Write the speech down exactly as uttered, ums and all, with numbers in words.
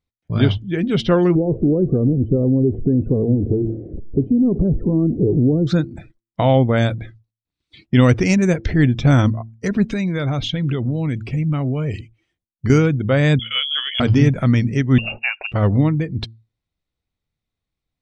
Wow. Just, they just totally walked away from it and said, I want to experience what I want to. But, you know, Pastor Ron, it wasn't all that. You know, at the end of that period of time, everything that I seemed to have wanted came my way. Good, the bad, I did. I mean, it was, if I wanted it,